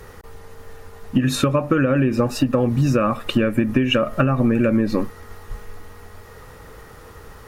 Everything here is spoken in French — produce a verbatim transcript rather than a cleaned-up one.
Il se rappela les incidents bizarres qui avaient déjà alarmé la maison.